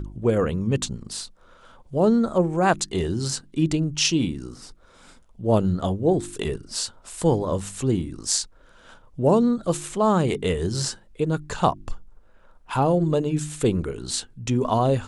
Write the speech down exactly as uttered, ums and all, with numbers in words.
wearing mittens. One a rat is, eating cheese. One a wolf is, full of fleas. One a fly is, in a cup. How many fingers do I